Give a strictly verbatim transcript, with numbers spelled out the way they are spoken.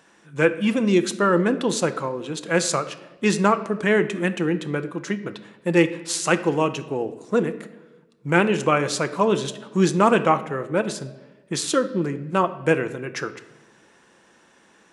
that even the experimental psychologist, as such, is not prepared to enter into medical treatment, and a psychological clinic managed by a psychologist who is not a doctor of medicine is certainly not better than a church.